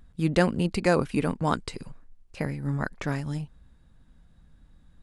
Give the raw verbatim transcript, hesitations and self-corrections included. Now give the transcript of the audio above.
You don't need to go if you don't want to, Carrie remarked dryly.